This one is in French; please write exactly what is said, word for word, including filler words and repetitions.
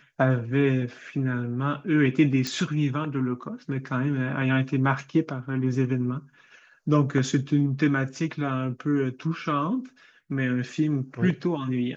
avaient finalement, eux, été des survivants de l'Holocauste, mais quand même euh, ayant été marqués par euh, les événements. Donc, euh, c'est une thématique là, un peu euh, touchante, mais un film Oui. plutôt ennuyant.